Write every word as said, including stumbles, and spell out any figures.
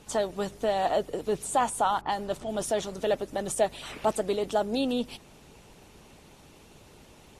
So with, uh, with SASSA and the former Social Development Minister, Batshabile Dlamini.